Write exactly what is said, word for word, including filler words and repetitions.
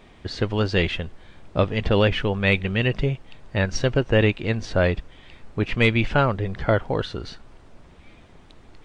civilisation of intellectual magnanimity and sympathetic insight which may be found in cart horses.